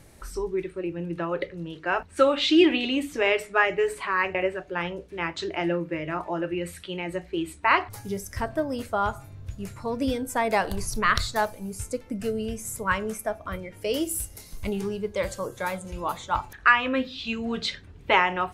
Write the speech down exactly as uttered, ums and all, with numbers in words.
so beautiful even without makeup. So she really swears by this hack, that is applying natural aloe vera all over your skin as a face pack. You just cut the leaf off, you pull the inside out, you smash it up, and you stick the gooey, slimy stuff on your face, and you leave it there till it dries and you wash it off. I am a huge fan of